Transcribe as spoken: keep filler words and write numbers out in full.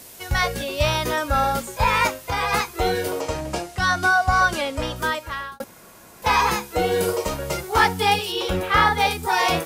Too many animals. Come along and meet my pals. What they eat, how they play.